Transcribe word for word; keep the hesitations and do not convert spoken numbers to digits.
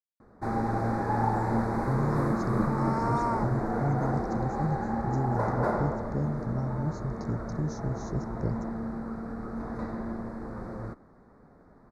Номер телефона девять два пять пять два восемь три три шесть шесть пять.